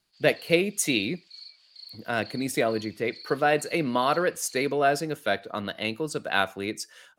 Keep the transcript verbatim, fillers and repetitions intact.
that K T, uh, kinesiology tape, provides a moderate stabilizing effect on the ankles of athletes